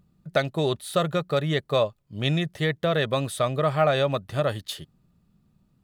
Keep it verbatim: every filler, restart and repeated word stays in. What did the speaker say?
ତାଙ୍କୁ ଉତ୍ସର୍ଗ କରି ଏକ ମିନି ଥିଏଟର ଏବଂ ସଂଗ୍ରହାଳୟ ମଧ୍ୟ ରହିଛି ।